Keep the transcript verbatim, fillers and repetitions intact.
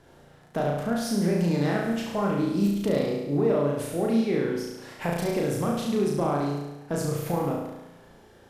that a person drinking an average quantity each day will, in forty years, have taken as much into his body as would form a